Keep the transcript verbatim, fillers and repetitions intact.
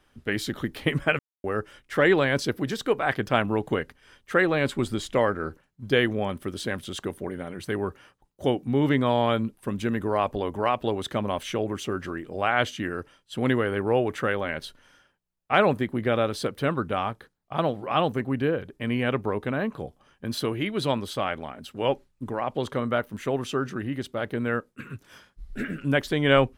basically came out of nowhere. Trey Lance, if we just go back in time real quick, Trey Lance was the starter day one for the San Francisco forty-niners. They were, quote, moving on from Jimmy Garoppolo. Garoppolo was coming off shoulder surgery last year. So anyway, they roll with Trey Lance. I don't think we got out of September, Doc. I don't I don't think we did. And he had a broken ankle. And so he was on the sidelines. Well, Garoppolo's coming back from shoulder surgery. He gets back in there. Next thing you know,